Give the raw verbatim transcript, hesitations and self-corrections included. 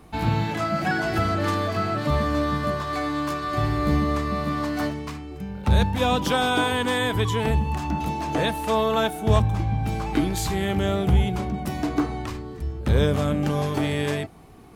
E pioggia e neve, gelo, e folla e fuoco insieme al vino, e vanno via i